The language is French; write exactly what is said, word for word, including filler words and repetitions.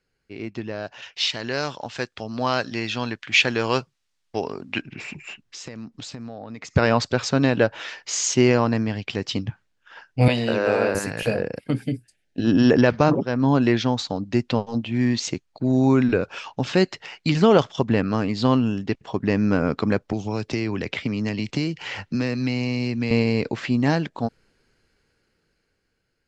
et de la chaleur. En fait, pour moi, les gens les plus chaleureux, pour- de- c'est c'est mon expérience personnelle, c'est en Amérique latine. Oui, bah ouais, c'est Euh, clair. L- Là-bas, vraiment, les gens sont détendus, c'est cool. En fait, ils ont leurs problèmes, hein. Ils ont des problèmes euh, comme la pauvreté ou la criminalité, mais, mais, mais au final, quand